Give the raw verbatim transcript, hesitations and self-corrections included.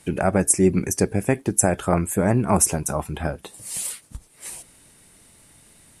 und Arbeitsleben ist der perfekte Zeitraum für einen Auslandsaufenthalt.